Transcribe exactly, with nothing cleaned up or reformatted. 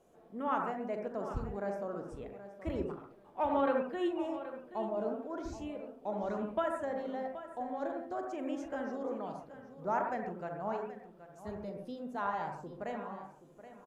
Nu avem decât o singură soluție, crima. Omorâm câinii, omorâm urșii, omorâm păsările, omorâm tot ce mișcă în jurul nostru, doar pentru că noi suntem ființa aia supremă